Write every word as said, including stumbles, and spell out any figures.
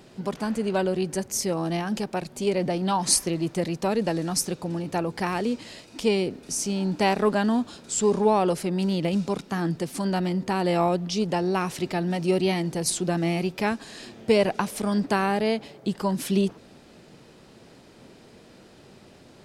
Importante di valorizzazione anche a partire dai nostri di territori, dalle nostre comunità locali che si interrogano sul ruolo femminile importante, fondamentale oggi dall'Africa al Medio Oriente al Sud America per affrontare i conflitti